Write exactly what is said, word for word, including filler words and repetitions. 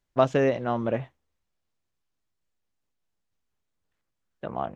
Base de nombre. Demonios.